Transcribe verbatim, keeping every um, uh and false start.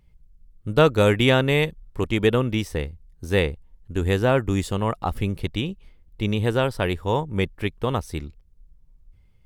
The গাৰ্ডিয়ানে প্ৰতিবেদন দিছে যে দুহেজাৰ দুই চনৰ আফিং খেতি তিনি হাজাৰ চাৰিশ মেট্ৰিক টন আছিল।